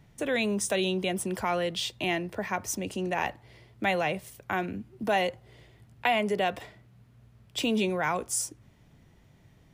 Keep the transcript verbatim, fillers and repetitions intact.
considering studying dance in college and perhaps making that my life. Um, but I ended up changing routes